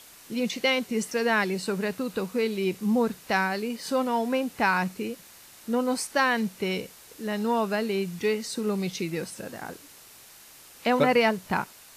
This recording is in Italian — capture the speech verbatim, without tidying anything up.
Gli incidenti stradali, soprattutto quelli mortali, sono aumentati nonostante la nuova legge sull'omicidio stradale. È una realtà.